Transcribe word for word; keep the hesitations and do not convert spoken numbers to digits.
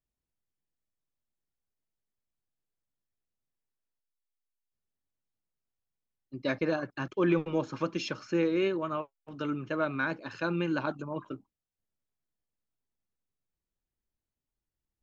انت كده هت- هتقول لي مواصفات الشخصيه ايه، وانا هفضل متابع معاك اخمن لحد ما اوصل.